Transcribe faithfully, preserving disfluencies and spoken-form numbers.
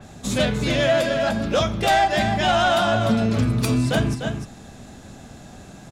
Se pierda lo que dejaron nuestros ancestros.